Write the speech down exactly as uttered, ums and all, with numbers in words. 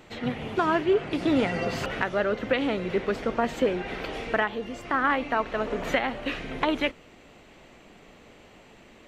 Tinha nove mil e quinhentos. Agora outro perrengue, depois que eu passei pra revistar e tal, que tava tudo certo. Aí tinha